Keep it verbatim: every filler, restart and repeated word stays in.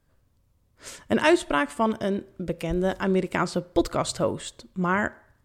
Een uitspraak van een bekende Amerikaanse podcasthost, maar